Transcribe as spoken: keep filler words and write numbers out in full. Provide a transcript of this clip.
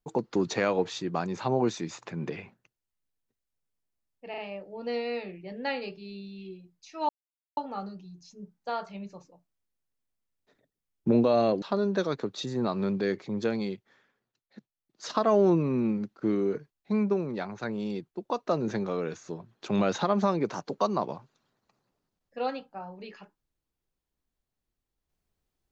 것도 제약 없이 많이 사 먹을 수 있을 텐데. 그래, 오늘 옛날 얘기, 추억 나누기 진짜 재밌었어. 뭔가 사는 데가 겹치진 않는데 굉장히 살아온 그 행동 양상이 똑같다는 생각을 했어. 정말 사람 사는 게 다 똑같나 봐. 그러니까 우리 같